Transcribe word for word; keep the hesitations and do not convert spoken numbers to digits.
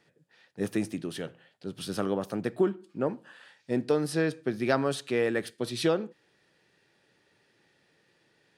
de esta institución. Entonces, pues es algo bastante cool, ¿no? Entonces, pues digamos que la exposición